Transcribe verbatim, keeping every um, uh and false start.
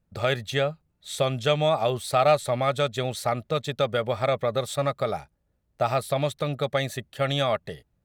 ଧୈର୍ଯ୍ୟ, ସଂଯମ ଆଉ ସାରା ସମାଜ ଯେଉଁ ଶାନ୍ତଚିତ ବ୍ୟବହାର ପ୍ରଦର୍ଶନ କଲା, ତାହା ସମସ୍ତଙ୍କ ପାଇଁ ଶିକ୍ଷଣୀୟ ଅଟେ ।